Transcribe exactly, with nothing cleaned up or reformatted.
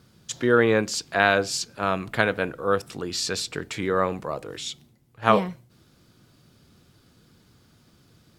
experience as um, kind of an earthly sister to your own brothers. How? Yeah.